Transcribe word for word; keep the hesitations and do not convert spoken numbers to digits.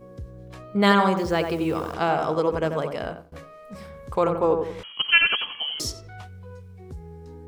not only does that give you a, a little bit of like a quote unquote